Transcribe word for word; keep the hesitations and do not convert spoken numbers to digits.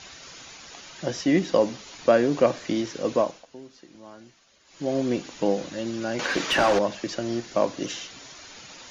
A series of biographies about Khoo Seok Wan, Wong Meng Voon, and Lai Kecha was recently published.